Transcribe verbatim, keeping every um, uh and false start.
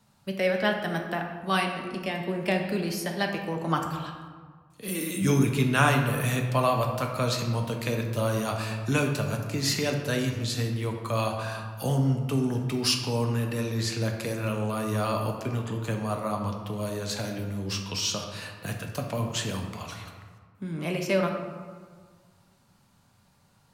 Mitä eivät välttämättä vain ikään kuin käy kylissä läpikulkumatkalla. Juurikin näin. He palaavat takaisin monta kertaa ja löytävätkin sieltä ihmisen, joka on tullut uskoon edellisellä kerralla ja oppinut lukemaan Raamattua ja säilynyt uskossa. Näitä tapauksia on paljon. Hmm, eli seura